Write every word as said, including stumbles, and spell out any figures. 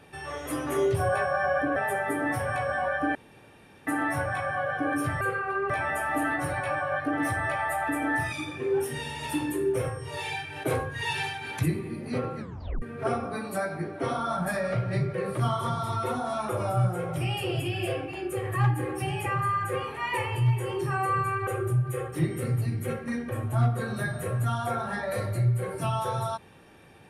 कब लगता है एक साथ तेरे बिन अब मेरा भी है यही हाल। एक एक दिन अब लगता है एक साथ